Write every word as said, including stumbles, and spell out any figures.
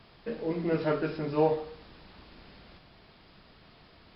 Unten ist halt ein bisschen so,